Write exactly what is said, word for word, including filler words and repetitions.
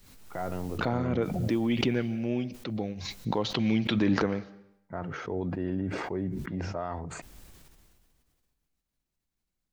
Caramba. Cara, The Weeknd é muito bom. Gosto muito dele também. Cara, o show dele foi bizarro, assim.